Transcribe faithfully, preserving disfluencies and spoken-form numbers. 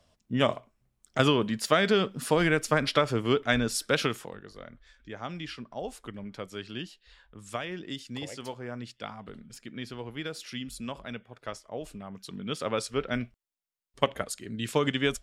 Ja, also die zweite Folge der zweiten Staffel wird eine Special-Folge sein. Wir haben die schon aufgenommen tatsächlich, weil ich nächste Korrekt. Woche ja nicht da bin. Es gibt nächste Woche weder Streams noch eine Podcast-Aufnahme zumindest, aber es wird einen Podcast geben. Die Folge, die wir jetzt